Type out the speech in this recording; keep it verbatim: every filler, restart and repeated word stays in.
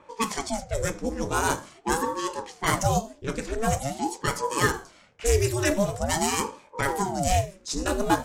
보험료가 여섯 배 비싸죠? 이렇게 설명을 드릴 수 있을 것 같은데요. 케이비 손해보험 보면은 납품 문제 진단금만